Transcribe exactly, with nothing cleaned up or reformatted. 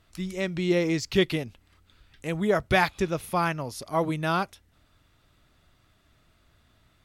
The N B A is kicking, and we are back to the finals, are we not?